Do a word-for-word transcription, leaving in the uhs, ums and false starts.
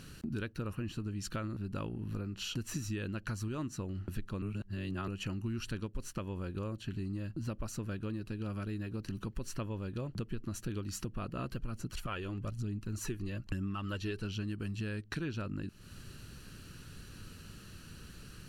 Dyrektor ochrony środowiska wydał wręcz decyzję nakazującą wykonanie rurociągu już tego podstawowego, czyli nie zapasowego, nie tego awaryjnego, tylko podstawowego do piętnastego listopada. Te prace trwają bardzo intensywnie. Mam nadzieję też, że nie będzie kry żadnej.